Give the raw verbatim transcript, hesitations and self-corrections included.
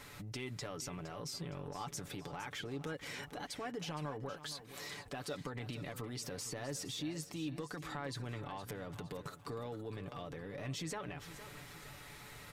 did tell someone else, you know, lots of people actually, but that's why the genre works. That's what Bernardine Evaristo says. She's the Booker Prize winning author of the book Girl, Woman, Other, and she's out now.